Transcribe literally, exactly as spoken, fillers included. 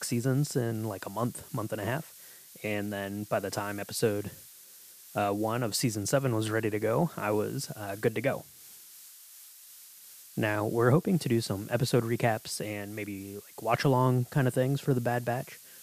seasons in like a month, month and a half. And then by the time episode uh, one of season seven was ready to go, I was uh, good to go. Now, we're hoping to do some episode recaps and maybe like watch-along kind of things for the Bad Batch.